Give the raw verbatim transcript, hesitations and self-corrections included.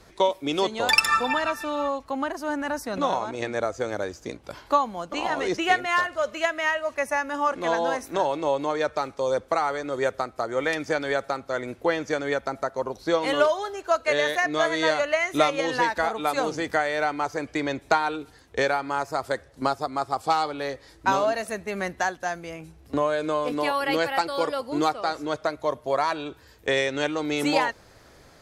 Minutos. Señor, ¿cómo era su, cómo era su generación? No, mi generación era distinta. ¿Cómo? Dígame, no, dígame algo, dígame algo que sea mejor no, que la nuestra. No, no, no había tanto deprave, no había tanta violencia, no había tanta delincuencia, no había tanta corrupción. En no, lo único que le acepto eh, no es la violencia la y música, en la corrupción. La música era más sentimental, era más, afect, más, más afable. Ahora no, es sentimental también. No, no, es, no, que ahora no, es tan cor, no, es tan, no es tan corporal, eh, no es lo mismo. Sí,